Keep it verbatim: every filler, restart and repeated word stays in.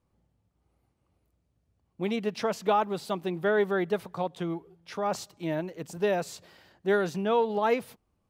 We need to trust God with something very, very difficult to trust in. It's this: there is no life